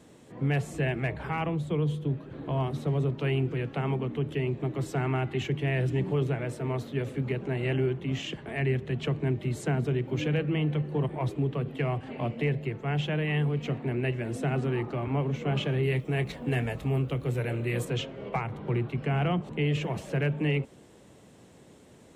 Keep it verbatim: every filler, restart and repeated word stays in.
Messze meg háromszoroztuk a szavazataink, vagy a támogatottjainknak a számát, és hogyha ehhez még hozzáveszem azt, hogy a független jelölt is elérte csak nem tíz százalékos eredményt, akkor azt mutatja a térkép Vásárhelyen, hogy csak nem negyven százalék a marosvásárhelyieknek nemet mondtak az er em dé es-es pártpolitikára, és azt szeretnék,